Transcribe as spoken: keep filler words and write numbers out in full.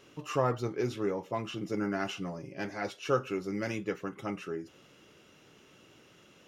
All Tribes of Israel functions internationally and has churches in many different countries.